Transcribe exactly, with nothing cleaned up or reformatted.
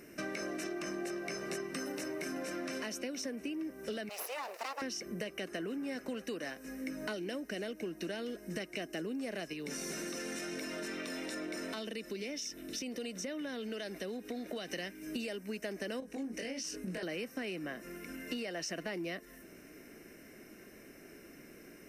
Esteu sentint l'emissió Entrades de Catalunya Cultura, el nou canal cultural de Catalunya Ràdio. Al Ripollès, sintonitzeu-la al noranta-u punt quatre i al vuitanta-nou punt tres de la F M. I a la Cerdanya,